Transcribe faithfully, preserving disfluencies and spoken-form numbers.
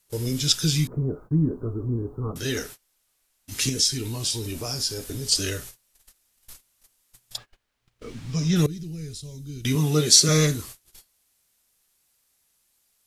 I mean, just because you can't see it doesn't mean it's not there. You can't see the muscle in your bicep, and it's there. But, you know, either way, it's all good. You want to let it sag?